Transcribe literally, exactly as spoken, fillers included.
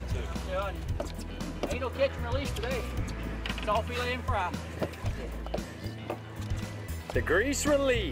Done. Ain't no catch and release today. It's all filet and fry. The grease release.